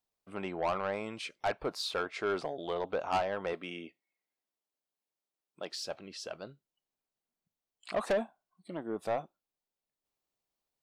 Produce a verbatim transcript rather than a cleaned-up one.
seventy-one range. I'd put Searchers a little bit higher, maybe like seventy-seven. Okay, I can agree with that.